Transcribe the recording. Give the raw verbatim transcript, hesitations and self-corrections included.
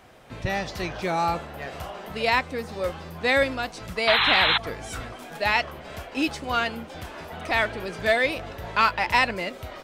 Fantastic job. Yes. The actors were very much their characters. That each one character was very uh, adamant